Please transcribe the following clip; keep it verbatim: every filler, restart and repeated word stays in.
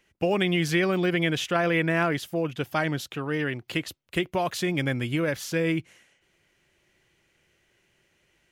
Born in New Zealand, living in Australia now, he's forged a famous career in kick- kickboxing and then the U F C.